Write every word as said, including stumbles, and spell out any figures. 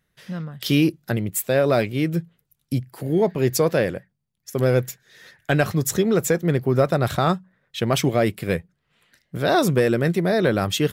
ממש. כי אני מצטער להגיד, יקרו הפריצות האלה. זאת אומרת, אנחנו צריכים לצאת מנקודת הנחה שמשהו רע יקרה. ואז באלמנטים האלה להמשיך